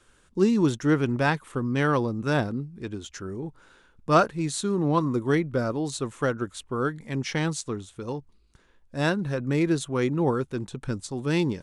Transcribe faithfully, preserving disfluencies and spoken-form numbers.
Lee was driven back from Maryland then, it is true, but he soon won the great battles of Fredericksburg and Chancellorsville, and had made his way north into Pennsylvania.